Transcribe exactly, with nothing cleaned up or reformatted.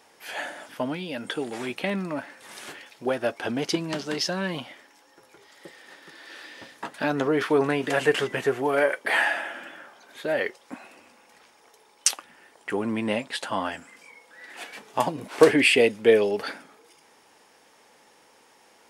for me until the weekend, weather permitting, as they say. And the roof will need a little bit of work. So, join me next time on Brew Shed Build.